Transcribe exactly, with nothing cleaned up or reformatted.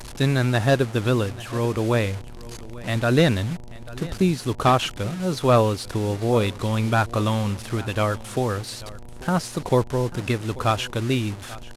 Then and the head of the village rode away, and Olenin, to please Lukashka as well as to avoid going back alone through the dark forest, asked the corporal to give Lukashka leave